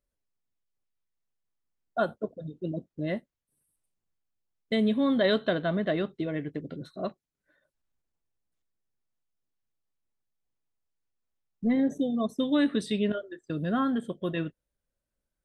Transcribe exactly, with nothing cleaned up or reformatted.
あ、どこに行くのって。で、日本だよったらダメだよって言われるってことですか？ね、そうな、すごい不思議なんですよね。なんでそこで